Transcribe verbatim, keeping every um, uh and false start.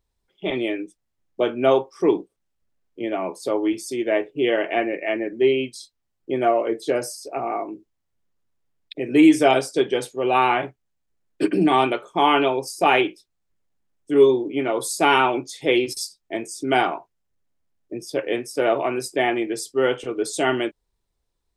opinions, but no proof, you know. So we see that here, and it, and it leads, you know, it just, um, it leads us to just rely on the carnal sight through, you know, sound, taste, and smell, instead of understanding the spiritual discernment